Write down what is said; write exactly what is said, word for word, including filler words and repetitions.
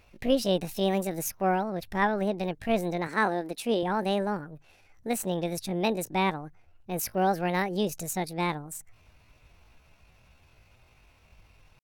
appreciate the feelings of the squirrel, which probably had been imprisoned in a hollow of the tree all day long, listening to this tremendous battle, and squirrels were not used to such battles.